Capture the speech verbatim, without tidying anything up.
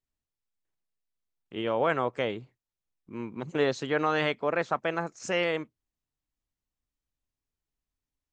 Y yo, bueno, ok. Mm, Eso yo no dejé correr, eso apenas se